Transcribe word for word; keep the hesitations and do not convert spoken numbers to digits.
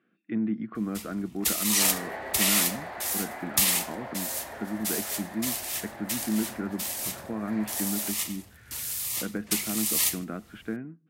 in die E-Commerce-Angebote anderer hinein oder den anderen raus und versuchen so exklusiv, exklusiv wie möglich, also vorrangig wie möglich die äh, beste Zahlungsoption darzustellen.